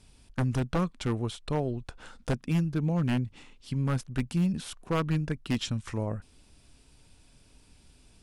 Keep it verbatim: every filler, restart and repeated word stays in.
and the doctor was told that in the morning he must begin scrubbing the kitchen floor.